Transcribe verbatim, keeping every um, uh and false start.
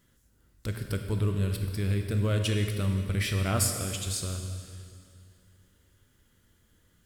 tak, tak podrobne, respektíve hej, ten Voyagerik tam prešiel raz a ešte sa